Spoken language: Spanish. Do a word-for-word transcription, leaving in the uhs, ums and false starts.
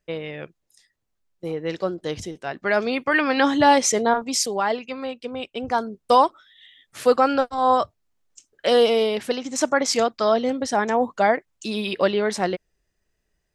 eh, de- del contexto y tal. Pero a mí, por lo menos, la escena visual que me, que me encantó fue cuando eh, Félix desapareció, todos le empezaban a buscar y Oliver sale